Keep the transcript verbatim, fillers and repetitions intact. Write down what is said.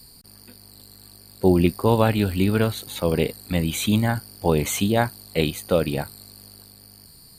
Publicó varios libros sobre medicina, poesía e historia.